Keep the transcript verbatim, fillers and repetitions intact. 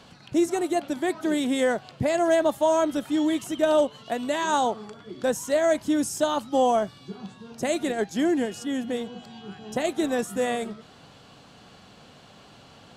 He's going to get the victory here. Panorama Farms a few weeks ago, and now the Syracuse sophomore taking it, or junior, excuse me, taking this thing.